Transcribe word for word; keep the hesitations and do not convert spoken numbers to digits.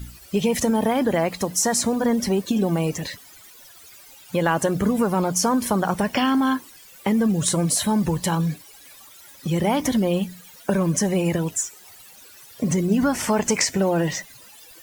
Je geeft hem een rijbereik tot zeshonderdtwee kilometer. Je laat hem proeven van het zand van de Atacama en de moessons van Bhutan. Je rijdt ermee rond de wereld. De nieuwe Ford Explorer.